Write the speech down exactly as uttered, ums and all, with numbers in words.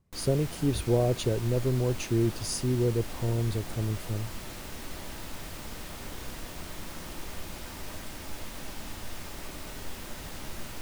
Sunny keeps watch at Nevermore Tree to see where the poems are coming from.